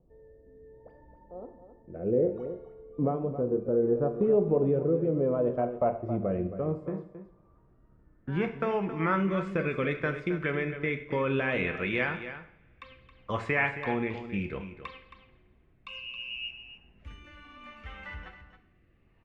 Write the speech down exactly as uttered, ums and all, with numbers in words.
Dale. Vamos a aceptar el desafío. Por diez rupias me va a dejar participar entonces. Y estos mangos se recolectan simplemente con la R, ¿ya? O sea, con el tiro.